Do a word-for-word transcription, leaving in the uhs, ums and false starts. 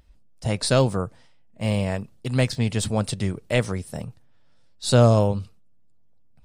takes over, and it makes me just want to do everything. So